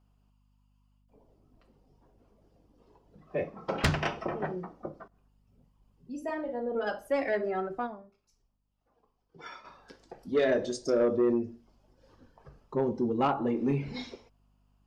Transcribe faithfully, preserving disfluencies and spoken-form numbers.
Hey. Hmm. You sounded a little upset earlier on the phone. Yeah, just uh, been going through a lot lately.